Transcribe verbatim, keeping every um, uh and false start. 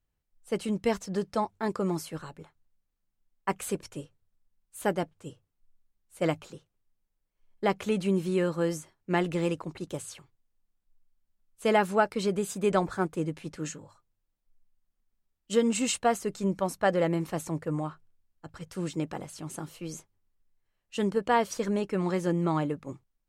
C'est une perte de temps incommensurable. Accepter, s'adapter, c'est la clé. La clé d'une vie heureuse malgré les complications. C'est la voie que j'ai décidé d'emprunter depuis toujours. Je ne juge pas ceux qui ne pensent pas de la même façon que moi. Après tout, je n'ai pas la science infuse. Je ne peux pas affirmer que mon raisonnement est le bon.